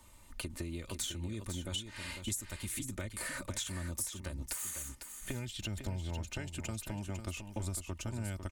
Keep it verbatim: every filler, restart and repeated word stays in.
kiedy je otrzymuję, ponieważ jest to taki feedback otrzymany od studentów. Finaliści często mówią o szczęściu, często mówią też o zaskoczeniu. Ja tak